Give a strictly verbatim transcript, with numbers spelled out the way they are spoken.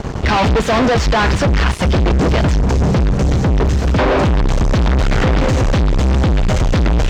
Kauf besonders stark zur Kasse gelegt wird.